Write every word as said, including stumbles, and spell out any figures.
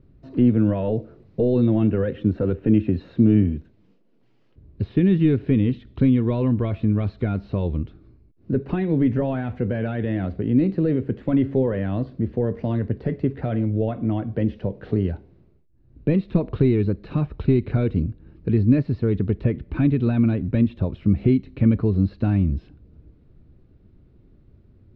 even roll, all in the one direction so the finish is smooth. As soon as you have finished, clean your roller and brush in Rust Guard solvent. The paint will be dry after about eight hours, but you need to leave it for twenty-four hours before applying a protective coating of White Knight Benchtop Clear. Benchtop Clear is a tough clear coating that is necessary to protect painted laminate benchtops from heat, chemicals and stains.